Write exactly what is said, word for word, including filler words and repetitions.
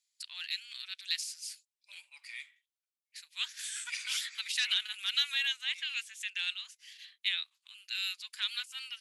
All in oder du lässt es. Oh, okay. Super. Habe ich da einen anderen Mann an meiner Seite? Was ist denn da los? Ja, und äh, so kam das dann, dass